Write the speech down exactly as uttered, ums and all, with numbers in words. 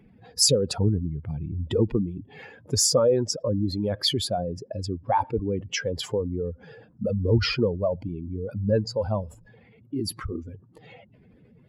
serotonin in your body and dopamine. The science on using exercise as a rapid way to transform your emotional well-being, your mental health, is proven.